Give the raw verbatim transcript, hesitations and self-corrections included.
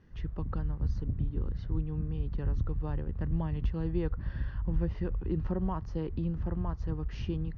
Пока на вас обиделась, вы не умеете разговаривать. Нормальный человек, информация и информация вообще не